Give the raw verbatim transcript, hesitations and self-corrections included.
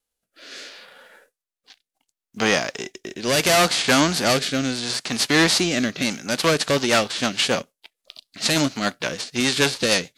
But yeah, it, it, like Alex Jones, Alex Jones is just conspiracy entertainment. That's why it's called the Alex Jones Show. Same with Mark Dice. He's just a